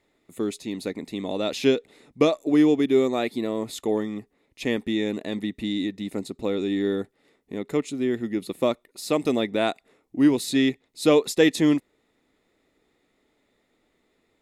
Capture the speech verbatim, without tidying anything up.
first team, second team, all that shit. But we will be doing, like, you know, scoring champion, M V P, defensive player of the year, you know, coach of the year, who gives a fuck, something like that. We will see. So stay tuned.